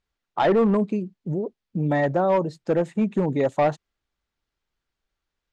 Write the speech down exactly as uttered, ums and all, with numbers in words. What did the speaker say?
I don't know कि वो मैदा और इस तरफ ही क्यों गया फास्ट।